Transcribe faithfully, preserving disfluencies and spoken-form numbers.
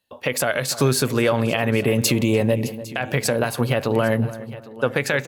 Pixar exclusively only animated in two D, and then at Pixar, that's when he had to learn. So Pixar